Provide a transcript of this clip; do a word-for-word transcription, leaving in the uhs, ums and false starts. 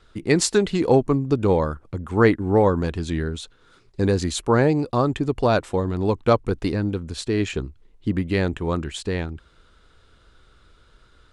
The instant he opened the door, a great roar met his ears, and as he sprang onto the platform and looked up at the end of the station, he began to understand.